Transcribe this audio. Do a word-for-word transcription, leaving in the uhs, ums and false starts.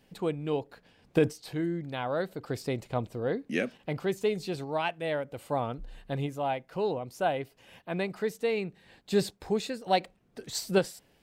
to a nook that's too narrow for Christine to come through. Yep. And Christine's just right there at the front. And he's like, cool, I'm safe. And then Christine just pushes, like, the